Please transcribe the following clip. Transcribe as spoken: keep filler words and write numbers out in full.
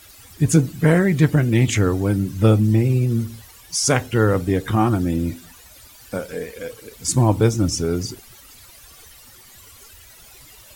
It's a very different nature when the main sector of the economy, uh, small businesses,